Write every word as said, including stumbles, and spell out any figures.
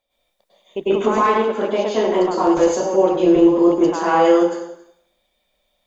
It provided protection and combat support during both missile